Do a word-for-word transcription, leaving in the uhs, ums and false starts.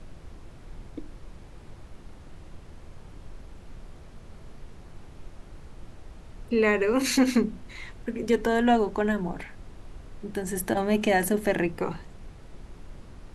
Claro, porque yo todo lo hago con amor. Entonces todo me queda súper rico.